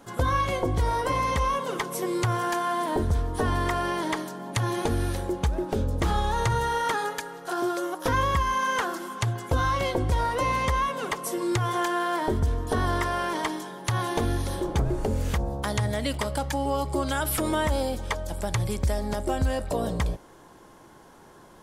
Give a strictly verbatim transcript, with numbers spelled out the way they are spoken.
Kwa kapu kuna fuma eh, napanalita napanwe ponde.